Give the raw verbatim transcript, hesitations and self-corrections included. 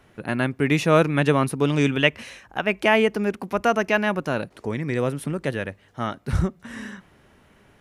And I am pretty sure मैं जब answer बोलूँगा यूल बी लाइक अबे क्या ये तो मेरे को पता था, क्या नया बता रहा है। तो कोई नहीं, मेरी आवाज़ में सुन लो क्या जा रहा है। हाँ तो